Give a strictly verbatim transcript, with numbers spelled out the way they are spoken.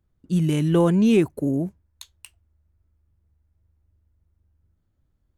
ilẹ̀ lọ ní Èkó.